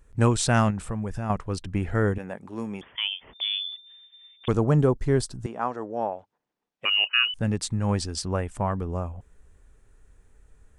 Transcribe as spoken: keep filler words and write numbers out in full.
No sound from without was to be heard in that gloomy space, for the window pierced the outer wall, and its noises lay far below.